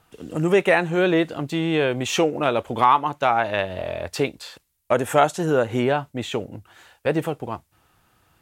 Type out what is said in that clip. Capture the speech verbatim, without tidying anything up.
Og nu vil jeg gerne høre lidt om de missioner eller programmer, der er tænkt. Og det første hedder HERA-missionen. Hvad er det for et program?